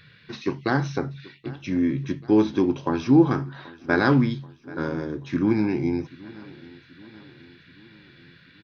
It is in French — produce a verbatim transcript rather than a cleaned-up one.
sur place et que tu, tu te poses deux ou trois jours, bah là oui, euh, tu loues une, une